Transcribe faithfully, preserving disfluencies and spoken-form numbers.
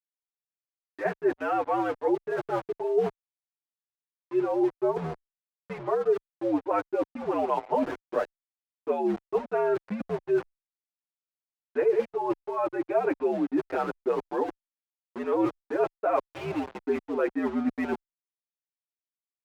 That's a nonviolent protest, I suppose. You know, some murder who was locked up, he went on a hunger strike. So sometimes people just, they, they go as far as they gotta go with this kind of stuff, bro. You know, they'll stop eating if they feel like they're really being